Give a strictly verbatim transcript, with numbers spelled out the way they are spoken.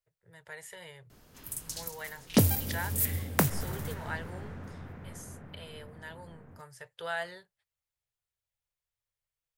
me parece muy buena su música. Su último álbum es eh, un álbum conceptual